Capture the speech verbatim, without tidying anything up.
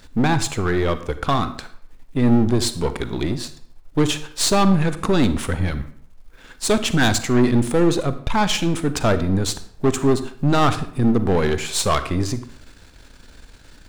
mastery of the cant, in this book at least, which some have claimed for him. Such mastery infers a passion for tidiness which was not in the boyish Saki's